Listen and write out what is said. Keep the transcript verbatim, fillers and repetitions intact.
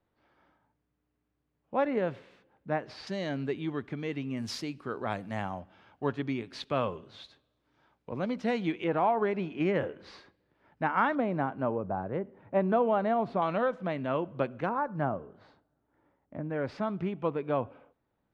What if that sin that you were committing in secret right now were to be exposed? Well, let me tell you, it already is. Now, I may not know about it, and no one else on earth may know, but God knows. And there are some people that go,